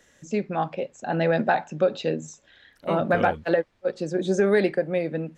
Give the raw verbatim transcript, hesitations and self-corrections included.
supermarkets and they went back to butchers, oh, uh, went back to local butchers, which was a really good move. And